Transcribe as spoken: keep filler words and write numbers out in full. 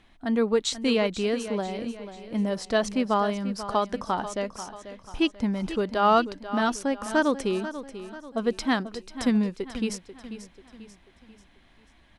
under which the ideas lay, in those dusty volumes called the classics, piqued him into a dogged, mouse-like subtlety of attempt to move it peacefully.